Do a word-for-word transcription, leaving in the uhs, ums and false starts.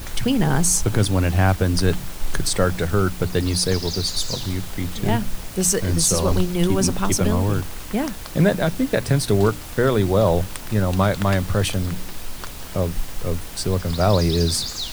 between us. Because when it happens, it could start to hurt, but then you say, well, this is what we agreed to. Yeah, this, is, this so is what we knew keep, was a possibility. Keeping our word. Yeah. And that, I think that tends to work fairly well. You know, my, my impression of, of Silicon Valley is